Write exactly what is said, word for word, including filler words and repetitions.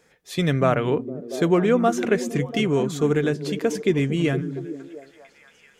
Sin embargo, se volvió más restrictivo sobre las chicas que debían